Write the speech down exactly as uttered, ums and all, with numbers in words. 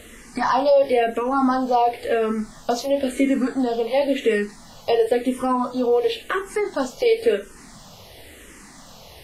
Der eine, der Bauermann sagt, ähm, was für eine Pastete wird denn darin hergestellt? Äh, da sagt die Frau ironisch, Apfelpastete.